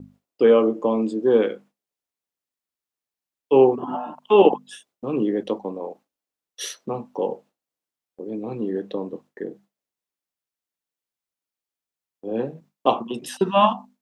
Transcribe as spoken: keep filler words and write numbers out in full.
とやる感じでと、と、何入れたかな。なんか、あれ何入れたんだっけ？え？あ、三つ葉？